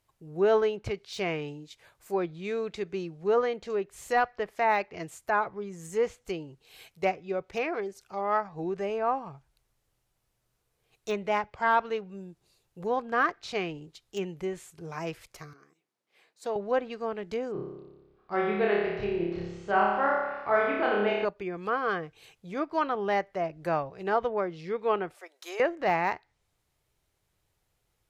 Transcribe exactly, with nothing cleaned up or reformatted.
willing to change, for you to be willing to accept the fact and stop resisting that your parents are who they are. And that probably will not change in this lifetime. So what are you going to do? Are you going to continue to suffer? Or are you going to make up your mind? You're going to let that go. In other words, you're going to forgive that.